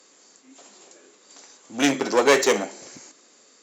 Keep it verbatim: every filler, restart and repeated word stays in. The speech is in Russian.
Блин, предлагай тему.